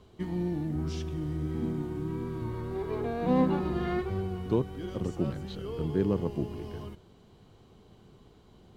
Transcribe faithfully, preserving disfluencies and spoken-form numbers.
Tot recomença, també la república.